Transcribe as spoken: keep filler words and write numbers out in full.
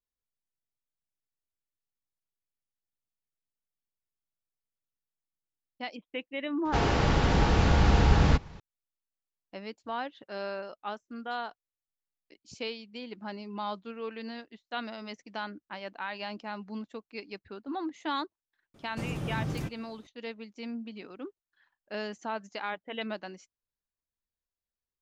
Ya isteklerim var. Evet var. Ee, aslında şey değilim, hani mağdur rolünü üstlenmiyorum. Eskiden ay, ya da ergenken bunu çok ya- yapıyordum ama şu an kendi gerçekliğimi oluşturabileceğimi biliyorum. Ee, sadece ertelemeden işte.